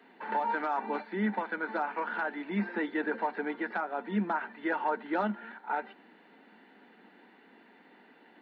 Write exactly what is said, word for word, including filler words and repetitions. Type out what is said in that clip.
فاطمه عباسی، فاطمه زهرا خلیلی، سید فاطمه تقوی، مهدیه هادیان از